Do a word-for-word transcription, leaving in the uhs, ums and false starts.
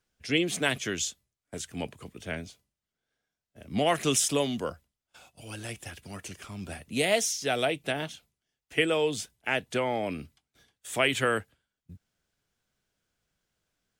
Dream Snatchers has come up a couple of times. Uh, Mortal Slumber. Oh, I like that. Mortal Kombat. Yes, I like that. Pillows at Dawn. Fighter.